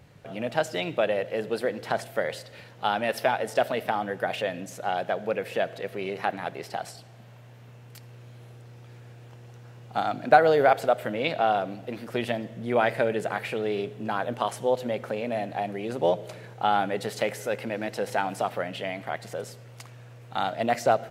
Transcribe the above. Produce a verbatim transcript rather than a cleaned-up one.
unit testing, but it, it was written test first. Um, and it's, found, it's definitely found regressions uh, that would have shipped if we hadn't had these tests. Um, and that really wraps it up for me. Um, in conclusion, U I code is actually not impossible to make clean and, and reusable. Um, it just takes a commitment to sound software engineering practices. Uh, and next up,